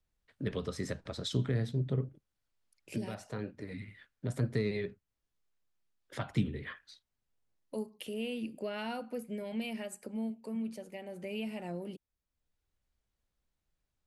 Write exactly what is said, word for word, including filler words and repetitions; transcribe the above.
De Potosí se pasa a Sucre, es un tour Claro. bastante, bastante factible, digamos. Ok, wow, pues no me dejas como con muchas ganas de viajar a Bolivia.